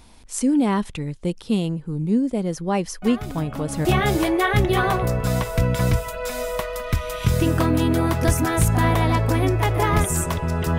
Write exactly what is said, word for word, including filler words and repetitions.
Soon after, the king, who knew that his wife's weak point was her Cinco minutos más para la cuenta atrás.